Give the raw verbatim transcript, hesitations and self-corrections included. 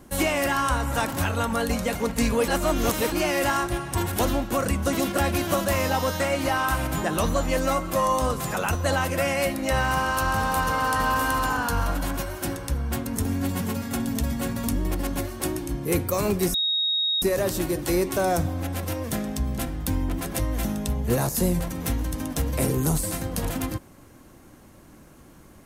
Quiera sacar la malilla contigo y la son no se viera. Ponme un porrito y un traguito de la botella, y a los dos bien locos, jalarte la greña. Y como quisiera, chiquitita. La C, el dos.